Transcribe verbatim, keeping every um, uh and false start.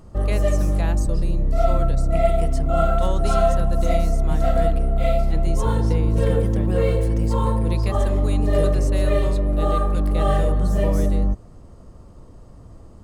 Get some gasoline shortest. You could get some wood. All these are the days, my friend, and these are the days, my friend. Get the railroad for these workers. Would it get some wind for the sailboat, and it could get those, for it is.